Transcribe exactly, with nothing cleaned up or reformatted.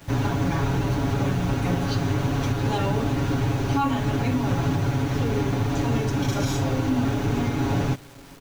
แล้วเท่านั้นมันไม่พอคือทำไมถึงกับ